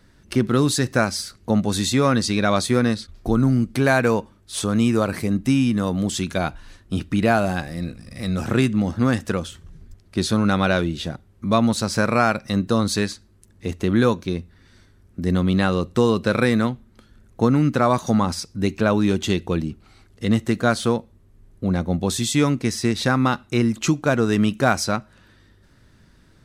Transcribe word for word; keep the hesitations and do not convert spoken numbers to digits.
que produce estas composiciones y grabaciones con un claro sonido argentino, música inspirada en, en los ritmos nuestros, que son una maravilla. Vamos a cerrar entonces este bloque denominado Todo Terreno con un trabajo más de Claudio Cecoli, en este caso una composición que se llama El Chúcaro de mi casa,